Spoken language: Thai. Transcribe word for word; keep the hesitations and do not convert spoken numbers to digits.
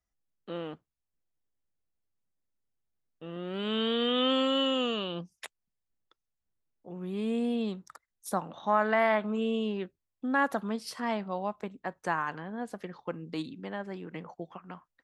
อืมอืมอุ้ยสองข้อแรกนี่น่าจะไม่ใช่เพราะว่าเป็นอาจารย์นะน่าจะเป็นคนดีไม่น่าจะอยู่ในคุกหรอกเนาะ